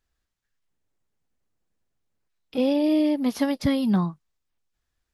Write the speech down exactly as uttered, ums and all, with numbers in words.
ええー、めちゃめちゃいいな。